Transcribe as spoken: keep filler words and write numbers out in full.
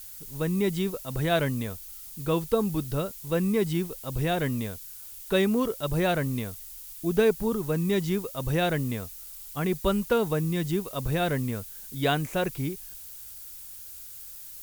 वन्यजीव अभयारण्य, गौतम बुद्ध वन्यजीव अभयारण्य, कैमुर अभयारण्य, उदयपूर वन्यजीव अभयारण्य आणि पंत वन्यजीव अभयारण्य यांसारखी